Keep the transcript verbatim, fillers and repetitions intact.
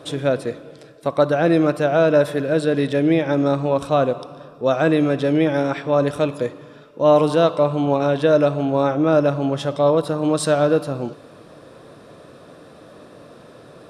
صفاته، فقد علم تعالى في الأزل جميع ما هو خالق، وعلم جميع أحوال خلقه وأرزاقهم وآجالهم وأعمالهم وشقاوتهم وسعادتهم،